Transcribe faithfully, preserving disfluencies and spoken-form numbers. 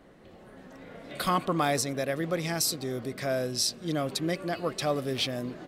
compromising that everybody has to do because, you know, to make network television,